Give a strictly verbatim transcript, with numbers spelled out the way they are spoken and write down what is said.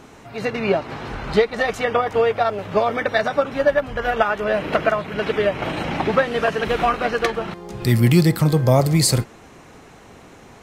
ਕਿਸੇ ਦੀ ਵੀ ਆ ਜੇ ਕਿਸੇ ਐਕਸੀਡੈਂਟ ਹੋਇਆ ਟੋਏ ਕਾਰਨ ਗਵਰਨਮੈਂਟ ਪੈਸਾ ਭਰੂਗੀ ਇਹਦਾ ਜਿਹੜਾ ਮੁੰਡੇ ਦਾ ਇਲਾਜ ਹੋਇਆ ਟੱਕਰ ਹਸਪੀਟਲ 'ਚ ਪਿਆ ਉਹ ਇੰਨੇ ਪੈਸੇ ਲੱਗੇ ਕੌਣ ਪੈਸੇ ਦੇਊਗਾ। ਤੇ ਵੀਡੀਓ ਦੇਖਣ ਤੋਂ ਬਾਅਦ ਵੀ ਸਰ